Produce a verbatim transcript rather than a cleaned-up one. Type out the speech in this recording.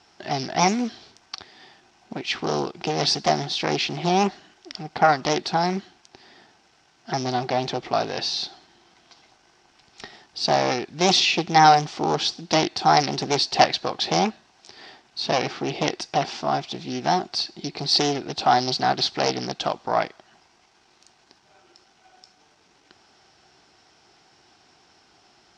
M M, which will give us a demonstration here, the current date time, and then I'm going to apply this. So this should now enforce the date time into this text box here. So if we hit F five to view that, you can see that the time is now displayed in the top right.